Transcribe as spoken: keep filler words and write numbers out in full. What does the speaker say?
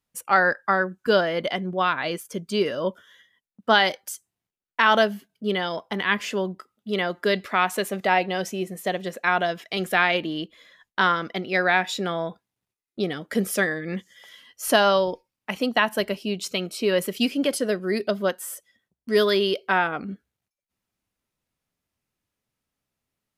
are are good and wise to do, but out of, you know, an actual, you know, good process of diagnoses instead of just out of anxiety um, and irrational, you know, concern. So I think that's like a huge thing too, is if you can get to the root of what's really um,